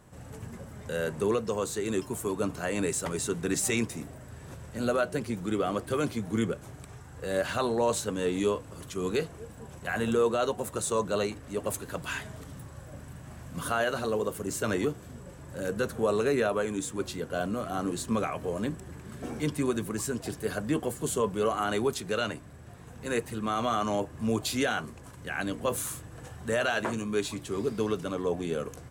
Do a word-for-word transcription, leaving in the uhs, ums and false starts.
dawladda hoose inay ku foogan tahay inay samayso darisayntii in labaatankii guriba ama tobankii guriba hal loo sameeyo jooge yani la ogaado qofka soo galay iyo qofka ka baxay makhaayadaha la wada fadhiisanayo dadku waa laga yaabaa inuu iswaji yaqaano aanu ismagac aqoonin intii wada fadhiisan jirtay haddii qof ku soo biro aanay waji garanayn inay tilmaamaan oo muujiyaan yani qof dheeraad inuu meeshii joogo dawladdana loogu yeedho